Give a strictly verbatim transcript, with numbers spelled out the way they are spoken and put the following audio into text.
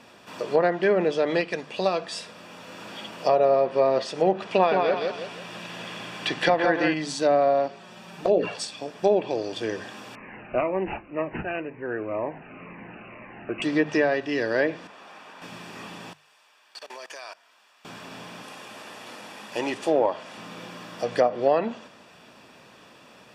But what I'm doing is I'm making plugs out of uh, some oak plywood to cover these uh, bolts, bolt holes here. That one's not sanded very well, but you get the idea, right? Something like that. I need four. I've got one.